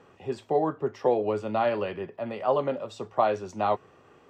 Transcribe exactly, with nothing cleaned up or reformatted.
His forward patrol was annihilated, and the element of surprise is now